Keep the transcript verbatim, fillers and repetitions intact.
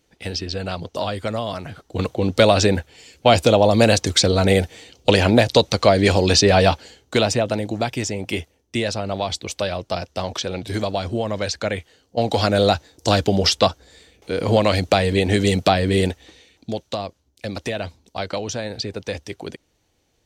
en siis enää, mutta aikanaan, kun, kun pelasin vaihtelevalla menestyksellä, niin olihan ne totta kai vihollisia ja kyllä sieltä niin kuin väkisinkin ties aina vastustajalta, että onko siellä nyt hyvä vai huono veskari, onko hänellä taipumusta huonoihin päiviin, hyviin päiviin, mutta en mä tiedä, aika usein siitä tehtiin kuitenkin